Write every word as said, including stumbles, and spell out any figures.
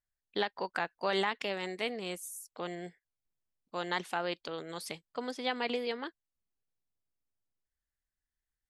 La Coca-Cola que venden es con, con alfabeto, no sé. ¿Cómo se llama el idioma?